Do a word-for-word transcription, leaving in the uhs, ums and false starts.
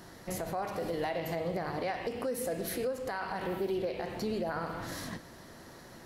forte dell'area sanitaria e questa difficoltà a reperire attività